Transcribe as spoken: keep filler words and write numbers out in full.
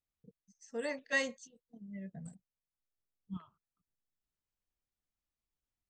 それが一番寝るかな。うん。